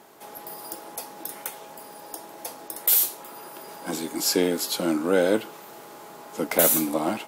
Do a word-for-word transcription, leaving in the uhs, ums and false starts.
As you can see, it's turned red, the cabin light.